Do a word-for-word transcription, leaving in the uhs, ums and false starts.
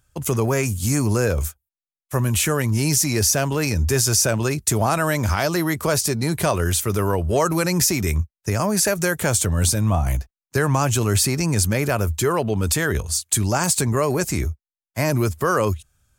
for the way you live. From ensuring easy assembly and disassembly to honoring highly requested new colors for their award-winning seating, they always have their customers in mind. Their modular seating is made out of durable materials to last and grow with you. And with Burrow,